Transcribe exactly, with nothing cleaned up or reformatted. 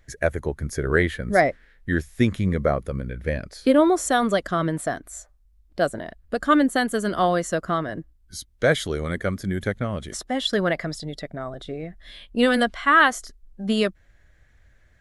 ethical considerations. Right. You're thinking about them in advance. It almost sounds like common sense, doesn't it? But common sense isn't always so common. Especially when it comes to new technology. Especially when it comes to new technology. You know, in the past, the